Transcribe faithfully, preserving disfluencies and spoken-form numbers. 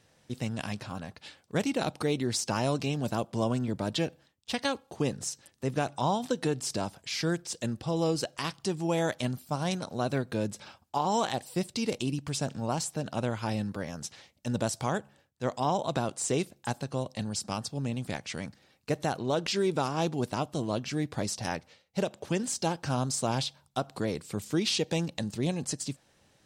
Everything iconic. Ready to upgrade your style game without blowing your budget? Check out Quince. They've got all the good stuff, shirts and polos, activewear, and fine leather goods, all at fifty to eighty percent less than other high-end brands. And the best part? They're all about safe, ethical, and responsible manufacturing. Get that luxury vibe without the luxury price tag. Hit up quince.com slash upgrade for free shipping and three sixty